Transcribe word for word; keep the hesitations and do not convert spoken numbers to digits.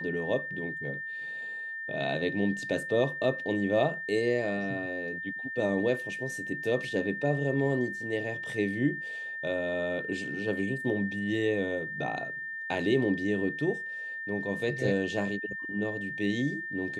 de l'Europe. Donc, euh, euh, avec mon petit passeport, hop, on y va. Et euh, du coup, ben ouais, franchement, c'était top. J'avais pas vraiment un itinéraire prévu. Euh, j- j'avais juste mon billet euh, bah, aller, mon billet retour. Donc, en fait, Ok. euh, j'arrivais au nord du pays. Donc,